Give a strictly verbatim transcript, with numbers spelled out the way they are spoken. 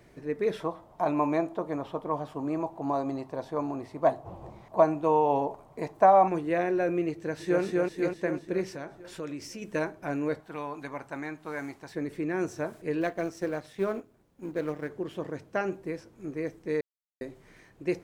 de pesos al momento que nosotros asumimos como administración municipal. Cuando estábamos ya en la administración, esta empresa solicita a nuestro Departamento de Administración y Finanzas en la cancelación de los recursos restantes de este, de